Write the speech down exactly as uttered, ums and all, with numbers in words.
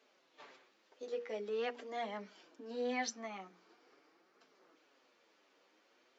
великолепная, нежная.